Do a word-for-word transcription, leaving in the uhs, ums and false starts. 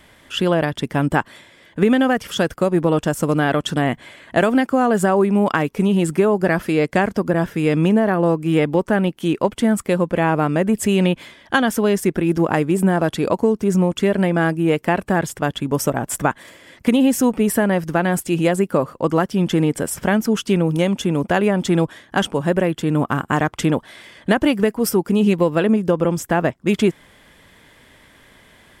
Schillera či Kanta. Vymenovať všetko by bolo časovo náročné. Rovnako ale zaujmú aj knihy z geografie, kartografie, mineralógie, botaniky, občianskeho práva, medicíny a na svoje si prídu aj vyznávači okultizmu, čiernej mágie, kartárstva či bosoráctva. Knihy sú písané v dvanástich jazykoch, od latinčiny cez francúzštinu, nemčinu, taliančinu až po hebrejčinu a arabčinu. Napriek veku sú knihy vo veľmi dobrom stave. Vyčí